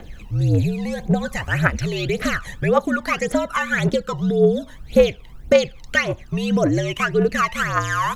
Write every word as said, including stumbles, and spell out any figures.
มีให้เลือกนอกจากอาหารทะเลด้วยค่ะไม่ว่าคุณลูกค้าจะชอบอาหารเกี่ยวกับหมูเห็ดเป็ดไก่มีหมดเลยค่ะคุณลูกค้าค่ะ